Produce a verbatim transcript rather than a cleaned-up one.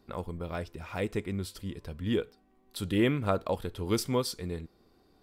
auch im Bereich der Hightech-Industrie etabliert. Zudem hat auch der Tourismus in den